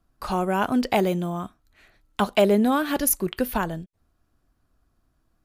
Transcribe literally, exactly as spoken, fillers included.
Cora und Eleanor. Auch Eleanor hat es gut gefallen.